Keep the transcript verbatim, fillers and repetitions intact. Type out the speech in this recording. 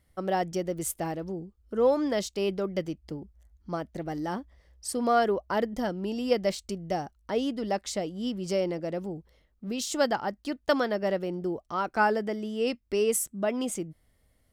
ಸಾಮ್ರಾಜ್ಯದ ವಿಸ್ತಾರವು ರೋಮ್‌ನಷ್ಟೇ ದೊಡ್ಡದಿತ್ತು, ಮಾತ್ರವಲ್ಲ, ಸುಮಾರು ಅರ್ಧ ಮಿಲಿಯದಷ್ಟಿದ್ದ ಐದು ಲಕ್ಷ ಈ ವಿಜಯನಗರವು ವಿಶ್ವದ ಅತ್ಯುತ್ತಮ ನಗರವೆಂದು ಆ ಕಾಲದಲ್ಲಿಯೇ ಪೇಸ್ ಬಣ್ಣಿಸಿದ್ದ.